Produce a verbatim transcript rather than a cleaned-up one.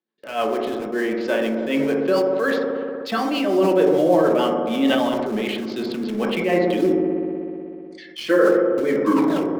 uh, which is a very exciting thing. But Phil, first, tell me a little bit more about B and L Information Systems and what you guys do. Sure. We've